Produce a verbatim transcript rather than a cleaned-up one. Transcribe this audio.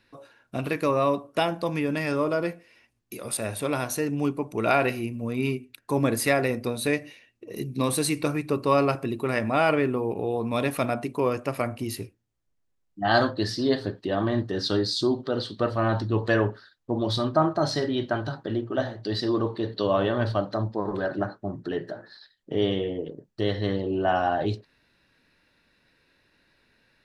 Han recaudado tantos millones de dólares, y, o sea, eso las hace muy populares y muy comerciales. Entonces, eh, no sé si tú has visto todas las películas de Marvel o, o no eres fanático de esta franquicia. Claro que sí, efectivamente, soy súper, súper fanático, pero como son tantas series y tantas películas, estoy seguro que todavía me faltan por verlas completas. Eh, desde la